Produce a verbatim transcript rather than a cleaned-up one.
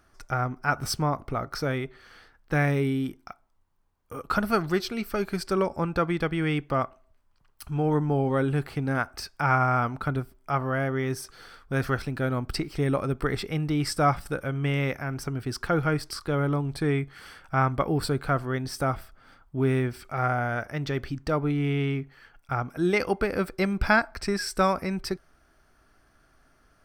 um, at the Smart Plug. So they kind of originally focused a lot on W W E, but more and more are looking at um, kind of other areas where there's wrestling going on, particularly a lot of the British indie stuff that Amir and some of his co-hosts go along to, um, but also covering stuff with uh, N J P W. Um, a little bit of Impact is starting to